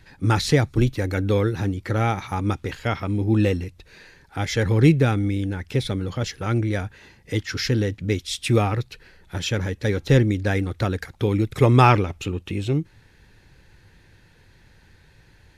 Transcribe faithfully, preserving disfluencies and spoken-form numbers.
מעשה הפוליטי הגדול הנקרא המהפכה המהוללת, אשר הורידה מן הכס המלוכה של אנגליה את שושלת בית סטיוארט, אשר הייתה יותר מדי נוטה לקתוליות, כלומר לאבסולוטיזם.